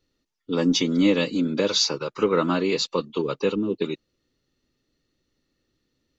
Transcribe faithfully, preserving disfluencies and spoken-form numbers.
L'enginyera inversa de programari es pot dur a terme utilitzant